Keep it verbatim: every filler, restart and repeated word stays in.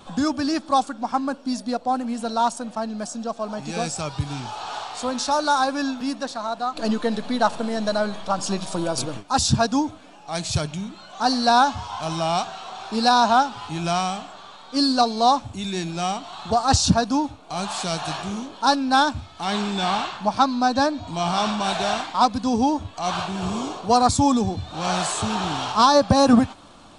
Do you believe Prophet Muhammad, peace be upon him, he is the last and final messenger of Almighty God? Yes, I believe. So inshallah, I will read the Shahada and you can repeat after me and then I will translate it for you as okay. well. Ashhadu. Ashhadu. Allah. Allah. Ilaha. Ilaha. Illallah. Illallah. Wa ashhadu. Ashhadu. Anna. Anna. Muhammadan. Muhammadan. Abduhu. Abduhu. Wa rasuluhu. Wa rasuluhu. I bear witness.